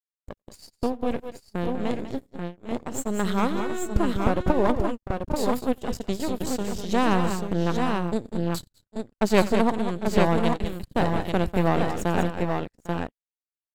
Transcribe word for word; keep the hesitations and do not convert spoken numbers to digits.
stor för mig. Alltså när han pumpade på, pumpade på så fort, alltså det gjorde så jävla ont. Alltså jag kunde ha ont dagen efter för att det var lite så här, det var lite så här.